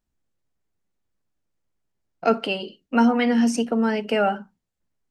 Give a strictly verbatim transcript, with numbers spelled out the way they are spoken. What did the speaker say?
Ok, más o menos así como de qué va.